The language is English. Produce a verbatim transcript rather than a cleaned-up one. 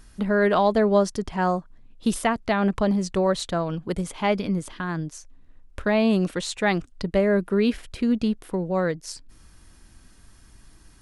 had heard all there was to tell, he sat down upon his doorstone with his head in his hands, praying for strength to bear a grief too deep for words.